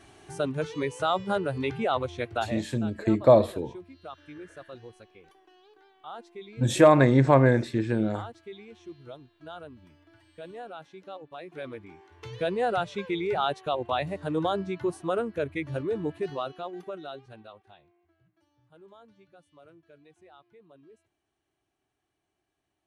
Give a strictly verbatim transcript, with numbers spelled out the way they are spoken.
संघर्ष में सावधान रहने की आवश्यकता है， 提示你可以告诉我。你需要哪一方面的提示呢？ कन्या राशि का उपाय रेमेडी। कन्या राशि के लिए आज का उपाय है हनुमान जी को स्मरण करके घर में मुख्य द्वार का ऊपर लाल झंडा उठाएं। हनुमान जी का स्मरण करने से आपके मन में